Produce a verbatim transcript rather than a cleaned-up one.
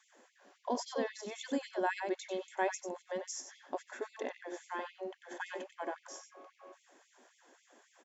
Also, there's usually a lag between price movements of crude and refined refined products.